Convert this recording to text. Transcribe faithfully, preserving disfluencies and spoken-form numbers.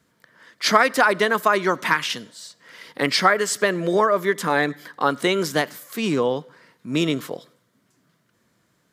Try to identify your passions and try to spend more of your time on things that feel meaningful.